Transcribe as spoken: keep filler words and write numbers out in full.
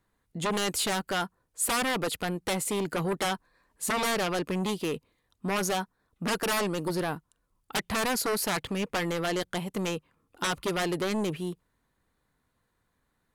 جنید شاہ کا سارا بچپن تحصیل کہوٹہ ضلع راولپنڈی کے موضع بھکرال میں گزرا۔ اٹھارہ سو ساٹھ میں پڑنے والے قحط میں آپ کے والدین نے بھی